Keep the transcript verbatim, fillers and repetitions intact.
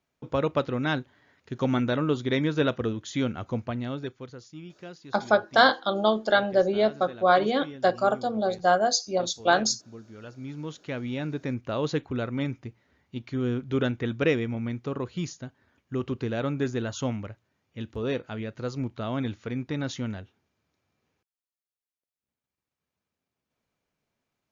paro patronal que comandaron los gremios de la producción, acompañados de fuerzas cívicas y afectar el nou tram de via pecuària d'acord amb les dades i els plans. Volvió las mismos que habían detentado secularmente y que durante el breve momento rojista lo tutelaron desde la sombra. El poder había transmutado en el Frente Nacional.